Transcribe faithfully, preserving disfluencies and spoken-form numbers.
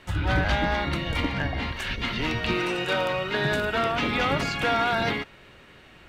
hand in hand. Take it all out on your stride.